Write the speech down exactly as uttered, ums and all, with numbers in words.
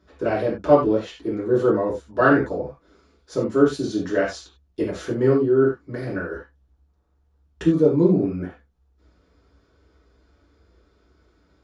that I had published in the Rivermouth Barnacle some verses addressed in a familiar manner to the moon.